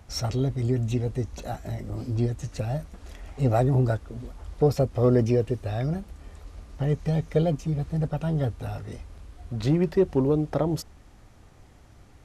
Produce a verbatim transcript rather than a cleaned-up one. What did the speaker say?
සරල පිළිවෙත් ජීවිත ජීවිත ඡාය ඒ වගේ හුඟක් පොසත් පවුල ජීවිතය තෑවුණත් පරිත්‍යාග කළ ජීවිතේට පටන් ගත්තා වේ. ජීවිතය පුළුවන් තරම්